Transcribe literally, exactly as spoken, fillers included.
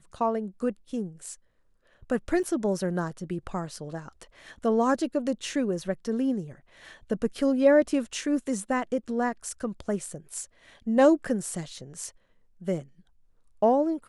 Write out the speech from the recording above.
of calling good kings. But principles are not to be parceled out. The logic of the true is rectilinear. The peculiarity of truth is that it lacks complacence. No concessions, then. All